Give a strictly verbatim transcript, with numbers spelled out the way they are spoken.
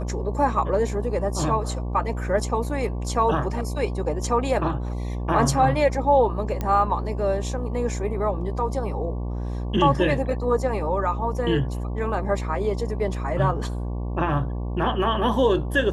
煮的快好了的时候，就给它敲敲，把那壳敲碎了，敲不太碎，就给它敲裂嘛。完敲完裂之后，我们给它往那个生那个水里边，我们就倒酱油，倒特别特别多酱油，然后再扔两片茶叶，这就变茶叶蛋了。啊，然后然后然后这个。